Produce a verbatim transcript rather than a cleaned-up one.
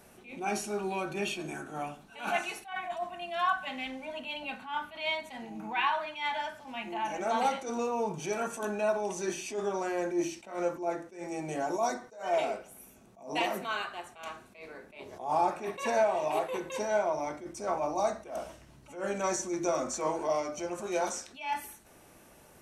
Nice little audition there, girl. It was like you started opening up and then really getting your confidence and growling at us. Oh my God. And I, I like the little Jennifer Nettles-ish, Sugarland-ish kind of like thing in there. I like that. I that's like not, that's my favorite favorite. I could tell, I could tell, I could tell. I like that. Very nicely done. So, uh, Jennifer, yes? Yes.